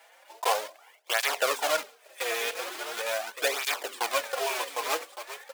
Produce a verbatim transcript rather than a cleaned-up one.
طيب يعني انت مثلا آه، هتلاقي ان انت اتفرجت اول ما اتفرجت